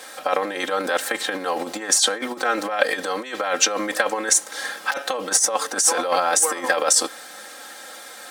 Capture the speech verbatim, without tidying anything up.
رهبران ایران در فکر نابودی اسرائیل بودند و ادامه برجام میتوانست حتی به ساخت سلاح هسته‌ای توسط